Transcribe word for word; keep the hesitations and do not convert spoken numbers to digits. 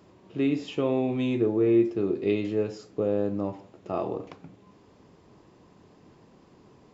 please show me the way to Asia Square North Tower